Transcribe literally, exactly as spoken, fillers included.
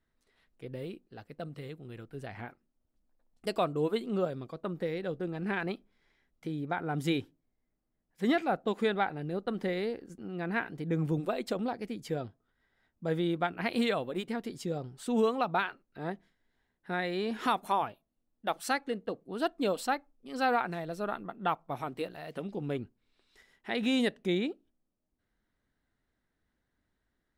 Cái đấy là cái tâm thế của người đầu tư dài hạn. Thế còn đối với những người mà có tâm thế đầu tư ngắn hạn ấy, thì bạn làm gì? Thứ nhất là tôi khuyên bạn là nếu tâm thế ngắn hạn thì đừng vùng vẫy chống lại cái thị trường. Bởi vì bạn hãy hiểu và đi theo thị trường. Xu hướng là bạn đấy, hãy học hỏi, đọc sách liên tục, có rất nhiều sách. Những giai đoạn này là giai đoạn bạn đọc và hoàn thiện lại hệ thống của mình. Hãy ghi nhật ký.